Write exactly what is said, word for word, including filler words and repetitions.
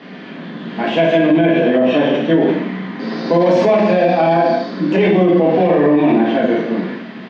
Așa se numește, eu așa știu. Cu o scoartă a întregului popor român, așa se spune.